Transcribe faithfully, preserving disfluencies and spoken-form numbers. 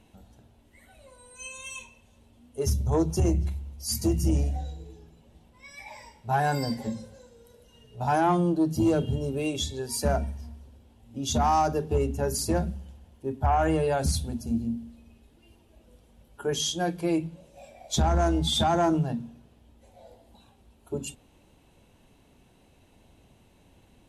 इस भौतिक स्थिति भयानक है। भयां द्वितीय अभिनिवेश ईशादपेतस्य विपर्यया स्मृति। कृष्ण के चरण शरण है, कुछ